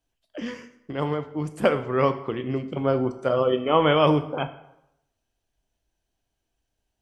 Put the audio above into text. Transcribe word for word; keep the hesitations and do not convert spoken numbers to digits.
No me gusta el brócoli, nunca me ha gustado y no me va a gustar.